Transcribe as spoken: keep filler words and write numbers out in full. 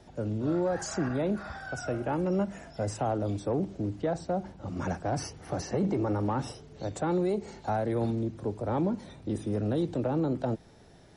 no tsy miaina fasahiranana sahala amin'izao ny piasa malagasy fa zay dia manamafy hatrany hoe ary eo amin'ny programa heverinay hitondrana ny tany